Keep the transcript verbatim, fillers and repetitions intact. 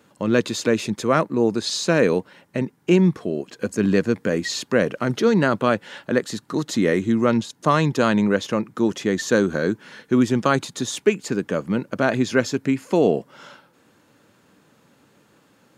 on legislation to outlaw the sale and import of the liver-based spread. I'm joined now by Alexis Gauthier, who runs fine dining restaurant Gauthier Soho, who was invited to speak to the government about his recipe for